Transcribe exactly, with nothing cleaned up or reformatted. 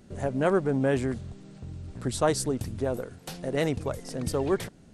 have never been measured precisely together at any place, and so we're